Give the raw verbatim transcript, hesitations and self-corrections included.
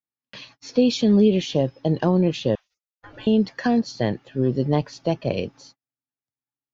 Station leadership and ownership remained constant through the next decades.